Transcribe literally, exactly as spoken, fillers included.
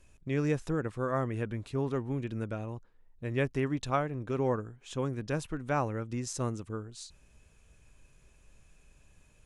Nearly a third of her army had been killed or wounded in the battle, and yet they retired in good order, showing the desperate valor of these sons of hers.